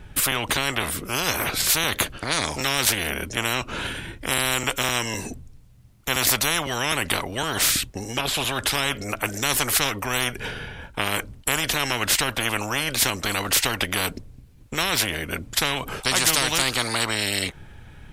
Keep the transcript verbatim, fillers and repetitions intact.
feel kind of uh, sick, oh. nauseated, you know? And, um, and as the day wore on, it got worse. Muscles were tight, and nothing felt great. Uh, anytime I would start to even read something, I would start to get nauseated. So Did I you start thinking maybe